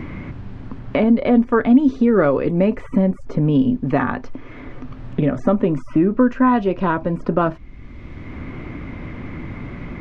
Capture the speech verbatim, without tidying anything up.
And and for any hero, it makes sense to me that, you know, something super tragic happens to Buffy.